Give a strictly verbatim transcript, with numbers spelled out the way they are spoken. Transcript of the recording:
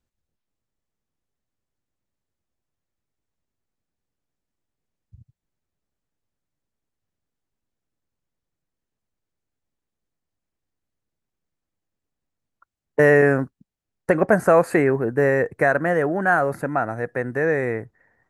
Eh, Tengo pensado, sí, de quedarme de una a dos semanas, depende de,